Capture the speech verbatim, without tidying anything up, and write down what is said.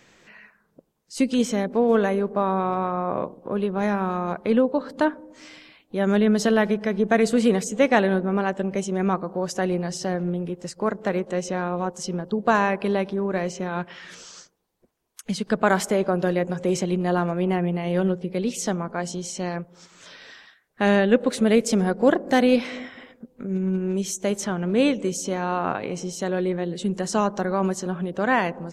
Sügise poole juba oli vaja elukohta ja me olime sellega ikkagi päris usinasti tegelenud. Ma mäletan, käisime emaga koos Tallinnas mingites korterites ja vaatasime tube kellegi juures ja ja siuke paras teekond oli, et noh, teise linna elama minemine ei olnud kõige lihtsam, aga siis lõpuks me leidsime ühe korteri, mis täitsa meeldis ja, ja siis seal oli veel süntesaator ka, mõtlesin, noh, nii tore, et ma